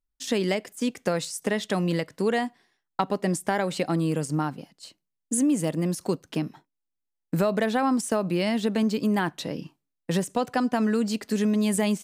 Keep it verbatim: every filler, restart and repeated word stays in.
W pierwszej lekcji ktoś streszczał mi lekturę, a potem starał się o niej rozmawiać. Z mizernym skutkiem. Wyobrażałam sobie, że będzie inaczej, że spotkam tam ludzi, którzy mnie zainspirują.